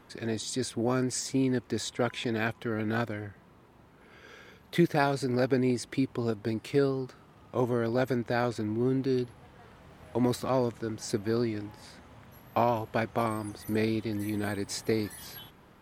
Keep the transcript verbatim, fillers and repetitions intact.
And it's just one scene of destruction after another. two thousand Lebanese people have been killed, over eleven thousand wounded, almost all of them civilians, all by bombs made in the United States.